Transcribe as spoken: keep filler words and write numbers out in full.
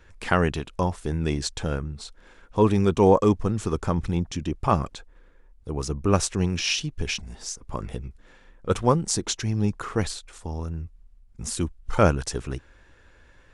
carried it off in these terms, holding the door open for the company to depart. There was a blustering sheepishness upon him, at once extremely crestfallen and superlatively